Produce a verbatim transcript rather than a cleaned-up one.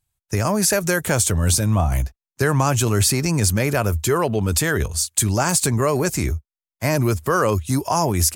They always have their customers in mind. Their modular seating is made out of durable materials to last and grow with you. And with Burrow, you always